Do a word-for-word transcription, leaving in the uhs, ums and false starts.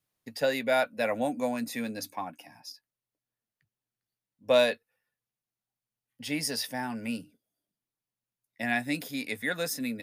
could tell you about that I won't go into in this podcast. But Jesus found me. And I think he, if you're listening